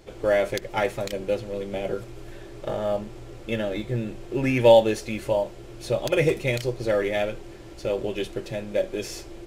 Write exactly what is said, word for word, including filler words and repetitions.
graphic. I find that it doesn't really matter. Um, you know, you can leave all this default. So I'm going to hit cancel because I already have it. So we'll just pretend that this